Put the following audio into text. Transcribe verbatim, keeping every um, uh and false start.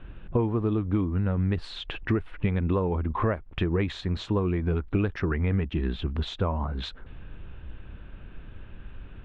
Over the lagoon a mist, drifting and low, had crept, erasing slowly the glittering images of the stars.